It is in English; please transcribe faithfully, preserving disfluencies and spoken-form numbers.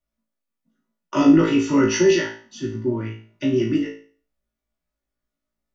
"I'm looking for a treasure," said the boy, and he admitted